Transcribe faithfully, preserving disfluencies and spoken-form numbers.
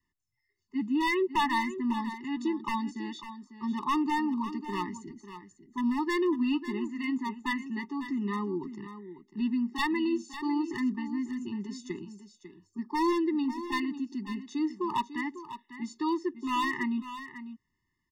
The daring paras the most urgent answer on the ongoing water crisis. For more than a week, residents have faced little to no water, leaving families, schools and businesses in distress. We call on the municipality to give truthful updates, restore supply and